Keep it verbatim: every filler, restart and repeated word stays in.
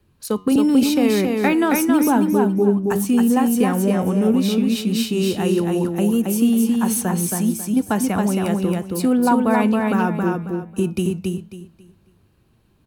sọ pé nínú iṣẹ́ rẹ̀ Ernest nígbà gbogbo àti láti àwọn ọ̀nà oríṣiríṣi ṣe àyẹ̀wò ayé tí a sàmì sí nípasẹ̀ àwọn ìyàtọ̀ tí ó lágbára nípa ààbò èdè.